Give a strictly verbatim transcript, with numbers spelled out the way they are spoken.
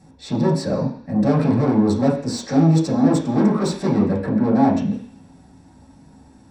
She did so, and Don Quixote was left the strangest and most ludicrous figure that could be imagined.